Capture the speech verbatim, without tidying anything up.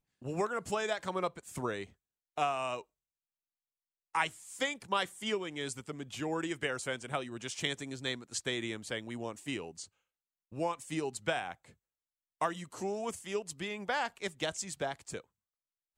Well, we're going to play that coming up at three. Uh, I think my feeling is that the majority of Bears fans, and hell, you were just chanting his name at the stadium saying we want Fields, want Fields back. Are you cool with Fields being back if Getsy's back too?